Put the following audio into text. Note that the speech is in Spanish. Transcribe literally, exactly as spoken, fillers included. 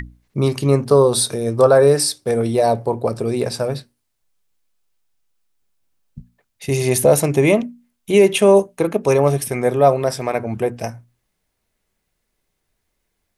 mil quinientos eh, dólares, pero ya por cuatro días, ¿sabes? Sí, sí, sí, está bastante bien. Y de hecho, creo que podríamos extenderlo a una semana completa.